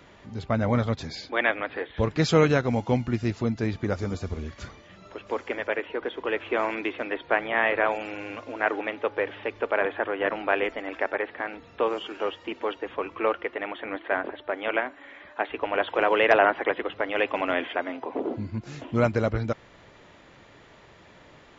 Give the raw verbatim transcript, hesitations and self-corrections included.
de España. Buenas noches. Buenas noches. ¿Por qué Sorolla como cómplice y fuente de inspiración de este proyecto? Pues porque me pareció que su colección Visión de España era un, un argumento perfecto para desarrollar un ballet en el que aparezcan todos los tipos de folclore que tenemos en nuestra danza española, así como la escuela bolera, la danza clásico española y, como no, el flamenco. Durante la presentación